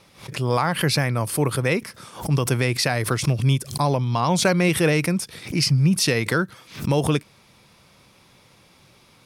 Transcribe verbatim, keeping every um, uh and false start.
lager zijn dan vorige week, omdat de weekcijfers nog niet allemaal zijn meegerekend, is niet zeker. Mogelijk